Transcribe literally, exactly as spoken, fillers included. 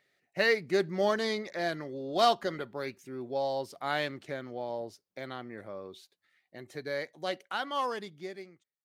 Hey, good morning and welcome to Breakthrough Walls. I am Ken Walls and I'm your host. And today, like, I'm already getting